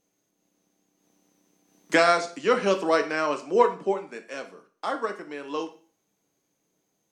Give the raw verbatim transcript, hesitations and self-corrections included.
Guys, your health right now is more important than ever. I recommend low